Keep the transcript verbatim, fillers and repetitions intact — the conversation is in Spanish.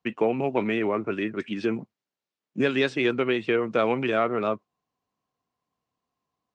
mi cómo comí igual feliz, riquísimo. Y al día siguiente me dijeron, te vamos a enviar, ¿verdad?